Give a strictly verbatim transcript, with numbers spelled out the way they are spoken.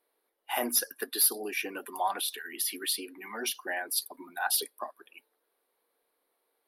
Hence, at the dissolution of the monasteries he received numerous grants of monastic property.